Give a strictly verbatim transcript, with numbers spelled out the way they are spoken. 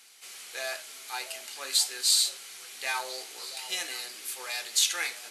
that I can place this dowel or pin in for added strength.